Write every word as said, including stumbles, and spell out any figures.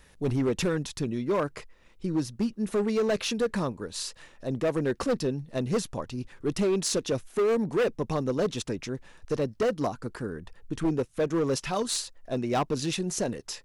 When he returned to New York, he was beaten for re-election to Congress, and Governor Clinton and his party retained such a firm grip upon the legislature that a deadlock occurred between the Federalist House and the opposition Senate.